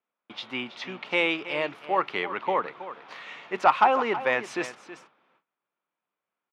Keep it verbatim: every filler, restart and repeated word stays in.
H D, two K, and four K recording. It's a highly advanced system.